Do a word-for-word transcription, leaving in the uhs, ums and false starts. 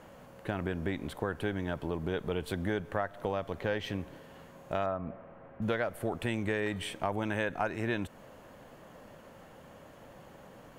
kind of been beating square tubing up a little bit, but it's a good practical application. Um, I got fourteen gauge. I went ahead, I, he didn't